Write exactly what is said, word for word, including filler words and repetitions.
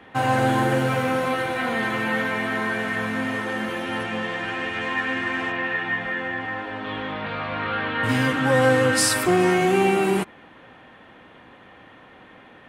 It was free.